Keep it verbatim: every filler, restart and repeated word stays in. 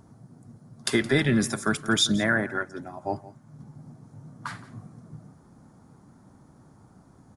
Kate Baden is the first-person narrator of the novel.